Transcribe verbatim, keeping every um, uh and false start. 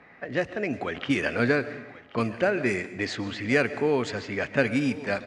Ya están en cualquiera, ¿no? Ya con tal de, de subsidiar cosas y gastar guita,